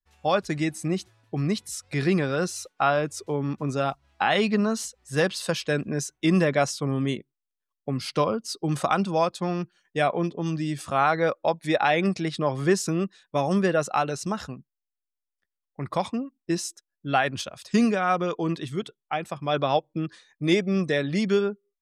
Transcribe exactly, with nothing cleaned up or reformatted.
Heute geht es nicht um nichts Geringeres als um unser eigenes Selbstverständnis in der Gastronomie. Um Stolz, um Verantwortung, ja, und um die Frage, ob wir eigentlich noch wissen, warum wir das alles machen. Und Kochen ist Leidenschaft, Hingabe und ich würde einfach mal behaupten, neben der Liebe